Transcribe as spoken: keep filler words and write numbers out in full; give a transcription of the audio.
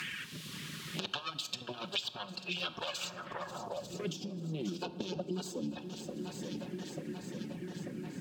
The birds do not respond to the Empress, but she knew that they would listen.